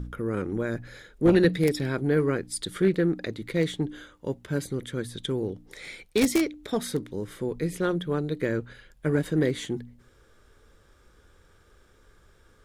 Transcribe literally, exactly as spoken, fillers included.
Quran, where women appear to have no rights to freedom, education or personal choice at all. Is it possible for Islam to undergo a reformation